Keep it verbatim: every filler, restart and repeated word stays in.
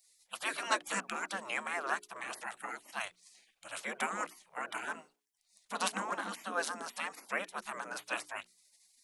If you can lick that button, you may lick the master's birthday. But if you don't, we're done. For there's no one else who is in the same street with him in this district.